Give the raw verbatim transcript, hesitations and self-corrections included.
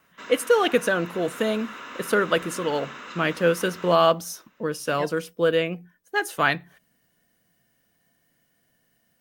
It's still like its own cool thing. It's sort of like these little mitosis blobs where cells yep. are splitting. So that's fine.